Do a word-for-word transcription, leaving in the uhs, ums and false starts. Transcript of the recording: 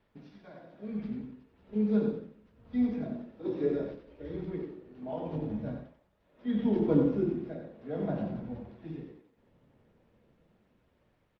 期待公平、公正、精彩、和谐的全运会毛球比赛，预祝本次比赛圆满成功。谢谢。